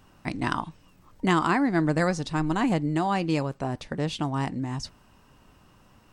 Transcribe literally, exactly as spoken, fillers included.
right now. Now, I remember there was a time when I had no idea what the traditional Latin Mass was.